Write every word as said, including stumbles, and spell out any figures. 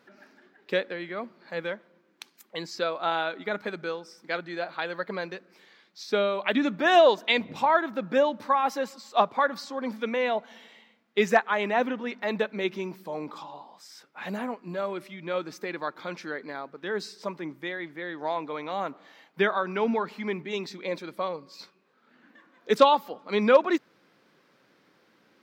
Okay, there you go. Hey there. And so uh, you got to pay the bills. You got to do that. Highly recommend it. So I do the bills, and part of the bill process, uh, part of sorting through the mail, is that I inevitably end up making phone calls. And I don't know if you know the state of our country right now, but there is something very, very wrong going on. There are no more human beings who answer the phones. It's awful. I mean, nobody